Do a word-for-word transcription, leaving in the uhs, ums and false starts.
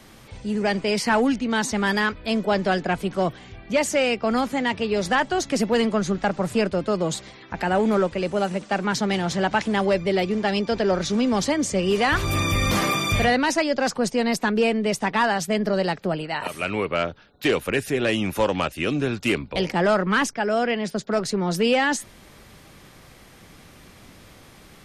y durante esa última semana en cuanto al tráfico. Ya se conocen aquellos datos que se pueden consultar, por cierto, todos, a cada uno lo que le pueda afectar más o menos en la página web del Ayuntamiento. Te lo resumimos enseguida. Pero además hay otras cuestiones también destacadas dentro de la actualidad. Habla Nueva te ofrece la información del tiempo. El calor, más calor en estos próximos días.